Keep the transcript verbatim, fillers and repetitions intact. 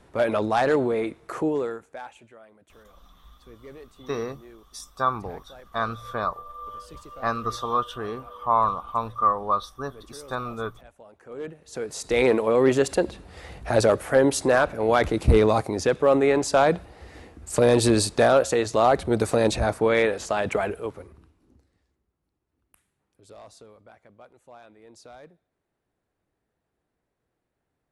but in a lighter weight, cooler, faster drying material. So we've given it to you they new stumbled and fell, and the solitary horn honker was left extended. Teflon coated, so it's stain and oil resistant. Has our Prim Snap and Y K K locking zipper on the inside. Flange is down, it stays locked. Move the flange halfway, and it slides right open. There's also a backup button fly on the inside.